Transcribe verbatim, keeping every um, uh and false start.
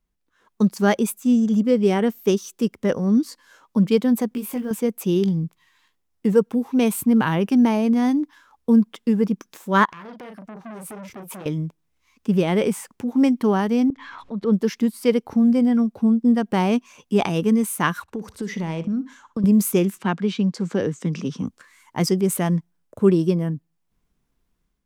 Und zwar ist die liebe Vera Fechtig bei uns und wird uns ein bisschen was erzählen über Buchmessen im Allgemeinen und über die Vorarlberger Buchmesse im Speziellen. Die Vera ist Buchmentorin und unterstützt ihre Kundinnen und Kunden dabei, ihr eigenes Sachbuch zu schreiben und im Self-Publishing zu veröffentlichen. Also wir sind Kolleginnen.